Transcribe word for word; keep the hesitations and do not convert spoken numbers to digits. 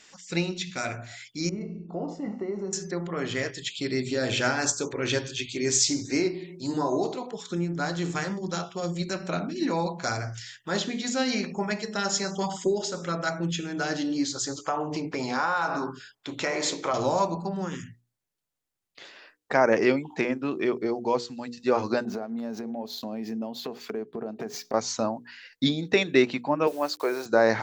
à frente, cara. E com certeza esse teu projeto de querer viajar, esse teu projeto de querer se ver em uma outra oportunidade vai mudar a tua vida para melhor, cara. Mas me diz aí, como é que tá assim a tua força para dar continuidade nisso? Assim, tu tá muito empenhado, tu quer isso para logo, como é? Cara, eu entendo, eu, eu gosto muito de organizar minhas emoções e não sofrer por antecipação e entender que quando algumas coisas dão